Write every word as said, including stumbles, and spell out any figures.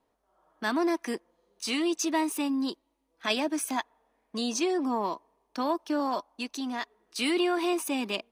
まもなくじゅういちばん線にはやぶさにじゅうごう東京行きがじゅうりょうへんせいで